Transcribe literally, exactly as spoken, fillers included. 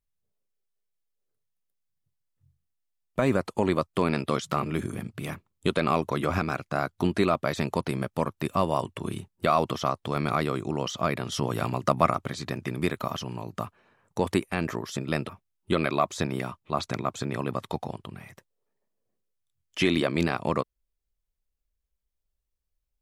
Päivät olivat toinen toistaan lyhyempiä, joten alkoi jo hämärtää, kun tilapäisen kotimme portti avautui ja autosaattuemme ajoi ulos aidan suojaamalta varapresidentin virka-asunnolta kohti Andrewsin lento, jonne lapseni ja lastenlapseni olivat kokoontuneet. Jill ja minä odot